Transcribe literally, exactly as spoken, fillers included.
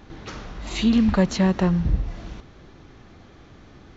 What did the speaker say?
фильм котята